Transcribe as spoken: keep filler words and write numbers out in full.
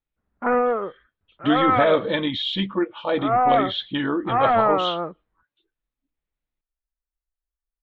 Uh, Do you have uh, any secret hiding uh, place here in the house? uh,